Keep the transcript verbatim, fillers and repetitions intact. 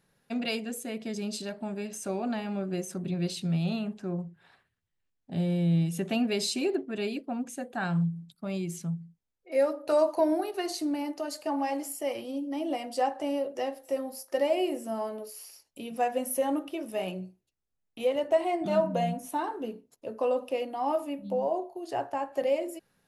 Lembrei de você que a gente já conversou, né, uma vez sobre investimento. É, você tem investido por aí? Como que você tá com isso? Eu tô com um investimento, acho que é um L C I, nem lembro, já tem, deve ter uns três anos e vai vencer ano que vem. E ele até rendeu bem, Uhum. sabe? Eu coloquei nove e pouco, já tá treze.